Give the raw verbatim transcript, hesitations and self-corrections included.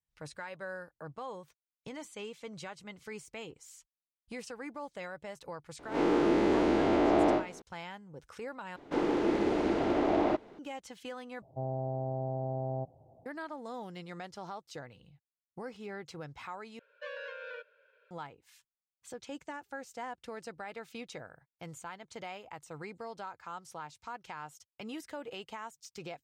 prescriber, or both in a safe and judgment-free space. Your Cerebral therapist or prescriber will have a customized plan with clear milestones. Get to feeling your... You're not alone in your mental health journey. We're here to empower you life. So take that first step towards a brighter future and sign up today at Cerebral.com slash podcast and use code ACAST to get